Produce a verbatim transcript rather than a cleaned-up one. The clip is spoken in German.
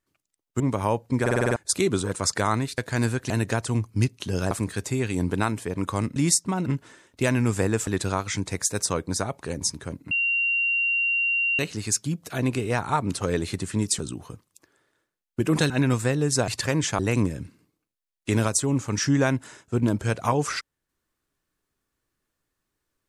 Würden behaupten, es gäbe so etwas gar nicht, da keine wirklich eine Gattung mittlerer Kriterien benannt werden konnten, liest man, die eine Novelle für literarischen Texterzeugnisse abgrenzen könnten. Tatsächlich, es gibt einige eher abenteuerliche Definitionsversuche. Mitunter eine Novelle sei trennscharf Länge. Generationen von Schülern würden empört aufstehen